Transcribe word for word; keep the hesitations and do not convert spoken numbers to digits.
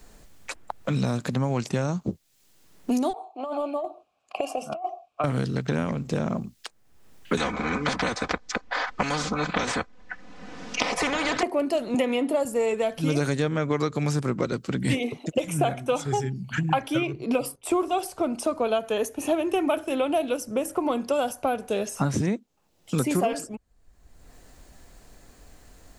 La crema volteada. No, no, no, no. ¿Qué es esto? A ver, la crema volteada. Pero, espérate, espérate. Vamos a hacer un espacio. Si no, yo te cuento de mientras de, de aquí. No, deja, yo me acuerdo cómo se prepara. Porque... Sí, exacto. Sí, sí. Aquí los churros con chocolate, especialmente en Barcelona, los ves como en todas partes. ¿Ah, sí? ¿Los sí, churros? ¿Sabes?